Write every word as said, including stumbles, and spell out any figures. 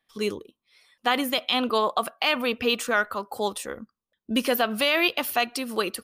completely. That is the end goal of every patriarchal culture. Because a very effective way to